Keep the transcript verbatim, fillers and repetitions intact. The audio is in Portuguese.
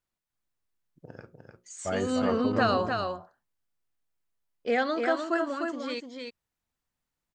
Faz Sim, falta então, muito. eu nunca fui muito de